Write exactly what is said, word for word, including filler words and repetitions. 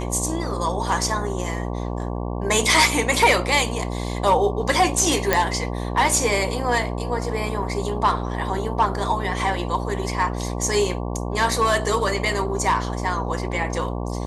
金额我好像也没太没太有概念，呃，我我不太记，主要是，而且因为英国这边用的是英镑嘛，然后英镑跟欧元还有一个汇率差，所以你要说德国那边的物价，好像我这边就